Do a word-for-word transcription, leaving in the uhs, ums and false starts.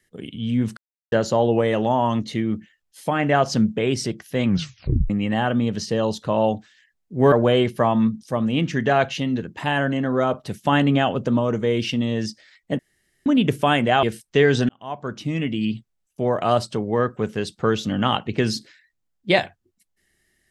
you've us all the way along to find out some basic things in the anatomy of a sales call. We're away from, from the introduction to the pattern interrupt to finding out what the motivation is. And we need to find out if there's an opportunity for us to work with this person or not. Because, yeah,